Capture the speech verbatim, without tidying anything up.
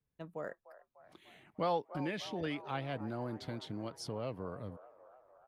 of work? Well, initially, I had no intention whatsoever of